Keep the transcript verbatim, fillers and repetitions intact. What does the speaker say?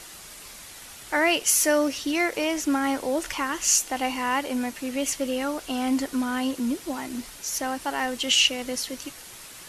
Alright, so here is my old cast that I had in my previous video and my new one. So I thought I would just share this with you.